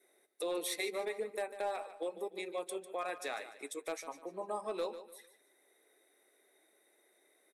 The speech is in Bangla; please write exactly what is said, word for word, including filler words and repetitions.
তো সেইভাবে কিন্তু একটা বন্ধু নির্বাচন করা যায়, কিছুটা সম্পূর্ণ না হলেও